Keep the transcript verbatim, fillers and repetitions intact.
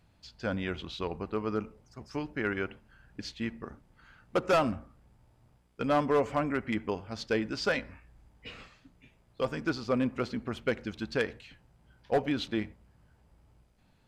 ten years or so, but over the full period it's cheaper. But then the number of hungry people has stayed the same. So I think this is an interesting perspective to take. Obviously,